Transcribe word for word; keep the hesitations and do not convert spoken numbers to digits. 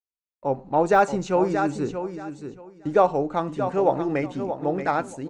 哦，毛家庆邱毅是不是？提告侯康挺科网络媒体猛打此